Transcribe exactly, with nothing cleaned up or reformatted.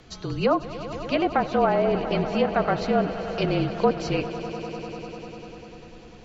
Estudió qué le pasó a él en cierta ocasión en el coche